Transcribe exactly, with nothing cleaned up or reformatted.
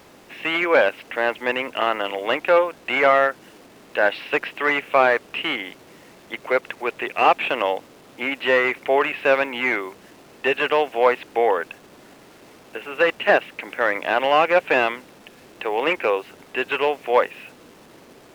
C U S transmitting on an Alinco D R six three five T equipped with the optional E J forty-seven U digital voice board. This is a test comparing analog F M to Alinco's digital voice.